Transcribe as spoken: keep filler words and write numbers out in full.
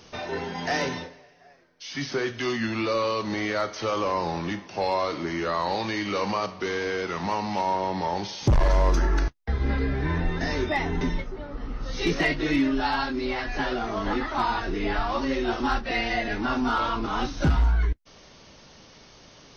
Hey. She say, do you love me? I tell her only partly. I only love my bed and my mom. I'm sorry. Hey. She say, do you love me? I tell her only partly. I only love my bed and my mom. I'm sorry.